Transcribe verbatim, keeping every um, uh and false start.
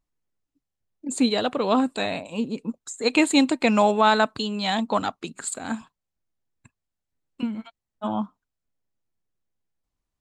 Si ya la probaste, y- y- es que siento que no va la piña con la pizza. Mm, No.